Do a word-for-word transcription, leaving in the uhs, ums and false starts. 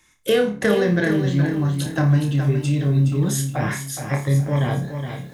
Eu tô lembrando de uma que também dividiram em duas partes a temporada.